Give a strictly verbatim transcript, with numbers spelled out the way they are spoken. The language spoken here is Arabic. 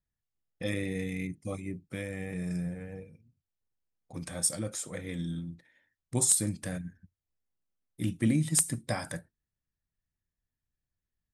آه طيب آه كنت هسألك سؤال. بص انت، البلاي ليست بتاعتك